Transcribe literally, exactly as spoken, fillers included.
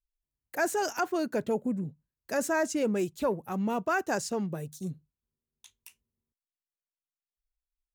Ƙasar Afirka ta Kudu ƙasa ce mai kyau amma ba ta son baƙi.